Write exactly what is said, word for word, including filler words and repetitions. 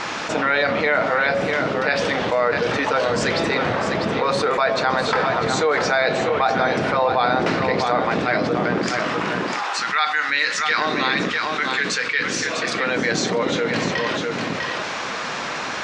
Tonight I'm here at Jerez here testing for the two thousand sixteen World Superbike Championship. I'm so excited to go back down to Phillip Island and kickstart my title defense. So grab your mates, get online, book your tickets. It's going to be a scorcher.